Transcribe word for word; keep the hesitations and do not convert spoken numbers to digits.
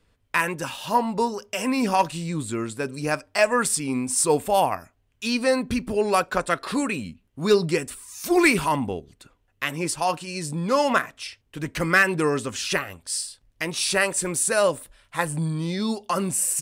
and humble any hockey users that we have ever seen so far. Even people like Katakuri will get fully humbled, and his hockey is no match to the commanders of Shanks. And Shanks himself has new unseen